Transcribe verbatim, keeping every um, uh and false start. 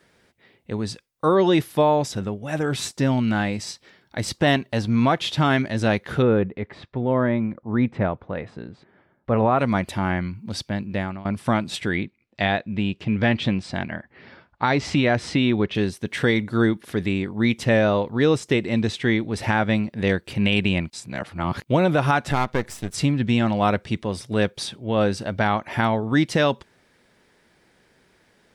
It was early fall, so the weather's still nice. I spent as much time as I could exploring retail places, but a lot of my time was spent down on Front Street at the convention center. I C S C, which is the trade group for the retail real estate industry, was having their Canadian. One of the hot topics that seemed to be on a lot of people's lips was about how retail